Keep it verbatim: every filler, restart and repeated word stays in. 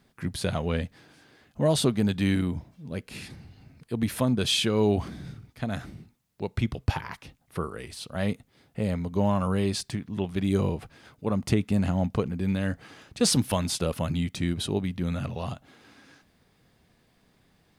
groups that way. We're also going to do, like, it'll be fun to show kind of what people pack for a race, right? Hey, I'm going on a race, two little video of what I'm taking, how I'm putting it in there. Just some fun stuff on YouTube, so we'll be doing that a lot.